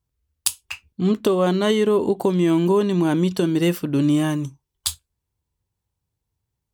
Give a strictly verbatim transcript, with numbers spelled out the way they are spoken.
Mto wa Nile uko miongoni mwa mito mirefu duniani.